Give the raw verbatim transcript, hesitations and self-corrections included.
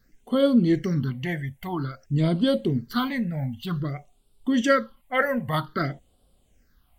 Quail Newton the David Tola, Nyabiatum, Salin Nong Jimba, Kuja Arun Bhakta.